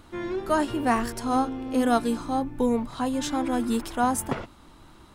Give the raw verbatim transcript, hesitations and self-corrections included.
گاهی وقتها عراقی‌ها بمب‌هایشان را یک راست